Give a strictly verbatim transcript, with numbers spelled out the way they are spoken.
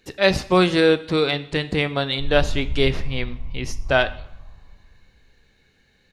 Exposure to entertainment industry gave him his start.